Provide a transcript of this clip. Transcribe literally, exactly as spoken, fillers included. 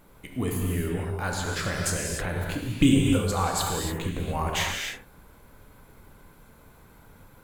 with you as you're trancing, kind of being those eyes for you, keeping watch.